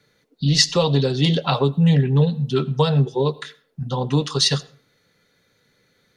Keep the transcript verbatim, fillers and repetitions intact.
L'histoire de la ville a retenu le nom de Boinebroke dans d'autres circonstances.